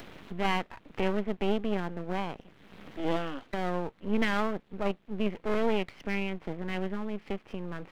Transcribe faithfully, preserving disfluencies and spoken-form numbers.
that there was a baby on the way. Yeah. So, you know, like these early experiences, and I was only fifteen months